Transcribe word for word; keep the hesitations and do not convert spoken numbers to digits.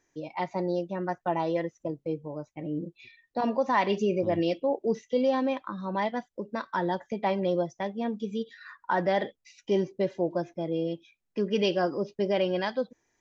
है, ऐसा नहीं है कि हम बस पढ़ाई और स्किल पे ही फोकस करेंगे। तो हमको सारी चीजें हम्म। करनी है, तो उसके लिए हमें हमारे पास उतना अलग से टाइम नहीं बचता कि हम किसी अदर स्किल्स पे फोकस करें। क्योंकि देखा उस पे करेंगे ना तो